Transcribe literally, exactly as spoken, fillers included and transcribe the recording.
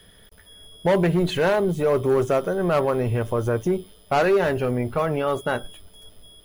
ما به هیچ رمز یا دور زدن موانع حفاظتی برای انجام این کار نیاز نداریم.